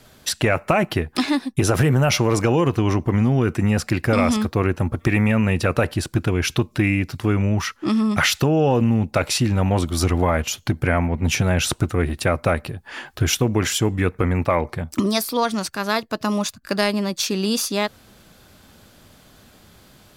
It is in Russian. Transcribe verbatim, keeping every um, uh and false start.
атаки, и за время нашего разговора ты уже упомянула это несколько раз, угу. которые там попеременно эти атаки испытываешь, что ты, то твой муж. Угу. А что, ну, так сильно мозг взрывает, что ты прям вот начинаешь испытывать эти атаки? То есть что больше всего бьет по менталке? Мне сложно сказать, потому что когда они начались, я...